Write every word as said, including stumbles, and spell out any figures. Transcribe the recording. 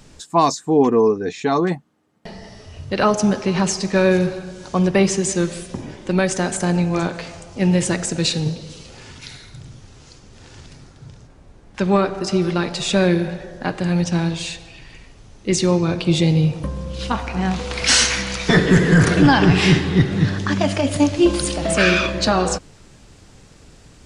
Let's fast forward all of this, shall we? It ultimately has to go on the basis of the most outstanding work in this exhibition. The work that he would like to show at the Hermitage is your work, Eugénie. Fucking hell. No. I get to go to Saint Petersburg. So, Charles.